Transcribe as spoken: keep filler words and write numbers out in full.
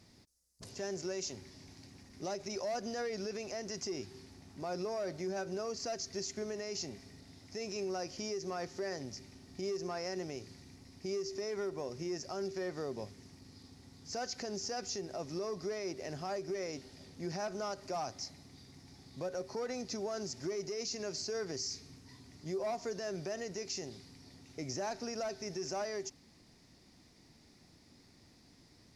Translation. Like the ordinary living entity, my Lord, you have no such discrimination, thinking like he is my friend, he is my enemy, he is favorable, he is unfavorable. Such conception of low grade and high grade you have not got. But according to one's gradation of service, you offer them benediction, exactly like the desired